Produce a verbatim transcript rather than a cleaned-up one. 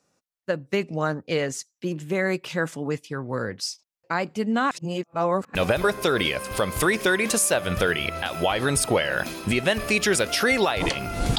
The big one is be very careful with your words. I did not need our... November thirtieth from three thirty to seven thirty at Wyvern Square. The event features a tree lighting,